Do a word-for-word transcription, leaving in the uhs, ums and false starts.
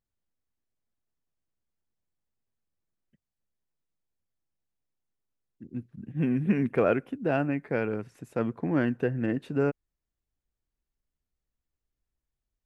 Claro que dá, né, cara? Você sabe como é, a internet dá.